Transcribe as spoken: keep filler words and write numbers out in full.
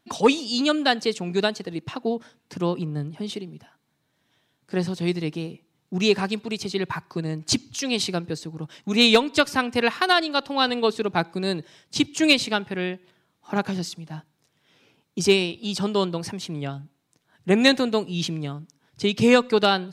거의 이념단체, 종교단체들이 파고 들어있는 현실입니다. 그래서 저희들에게 우리의 각인 뿌리 체질을 바꾸는 집중의 시간표 속으로, 우리의 영적 상태를 하나님과 통하는 것으로 바꾸는 집중의 시간표를 허락하셨습니다. 이제 이 전도운동 삼십 년, 렘넌트 운동 이십 년, 저희 개혁교단